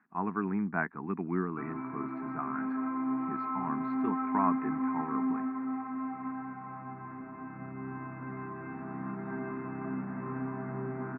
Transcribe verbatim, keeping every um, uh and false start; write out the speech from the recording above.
Oliver leaned back a little wearily and closed his eyes. His arm still throbbed intolerably.